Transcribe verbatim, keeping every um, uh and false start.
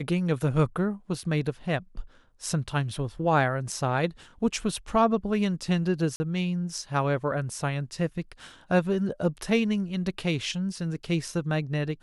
The rigging of the hooker was made of hemp, sometimes with wire inside, which was probably intended as a means, however unscientific, of in obtaining indications in the case of magnetic